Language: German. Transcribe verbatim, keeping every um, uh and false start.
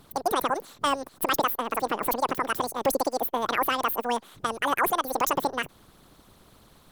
im Internet herum. Ähm, zum Beispiel, dass, äh, was auf jeden Fall auf Social Media Plattformen gerade völlig äh, durch die Decke geht, ist äh, eine Aussage, dass äh, wohl ähm, alle Ausländer, die sich in Deutschland befinden, nach